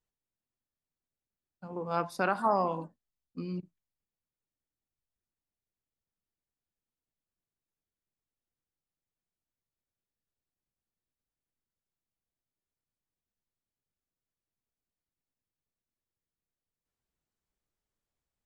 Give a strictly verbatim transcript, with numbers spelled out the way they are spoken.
هو بصراحة. مم.